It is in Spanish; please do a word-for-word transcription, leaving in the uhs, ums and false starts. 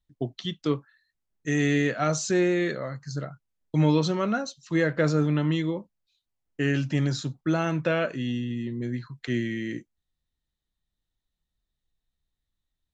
poquito. Eh, hace, ah, ¿qué será? Como dos semanas fui a casa de un amigo. Él tiene su planta y me dijo que